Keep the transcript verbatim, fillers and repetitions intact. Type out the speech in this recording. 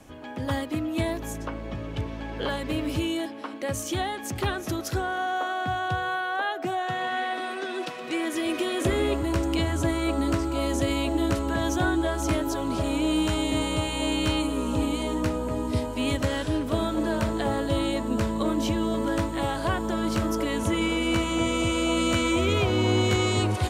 Bleib ihm jetzt, bleib ihm hier, das Jetzt kannst du tragen. Wir sind gesegnet, gesegnet, gesegnet, besonders jetzt und hier. Wir werden Wunder erleben und jubeln, er hat durch uns gesiegt.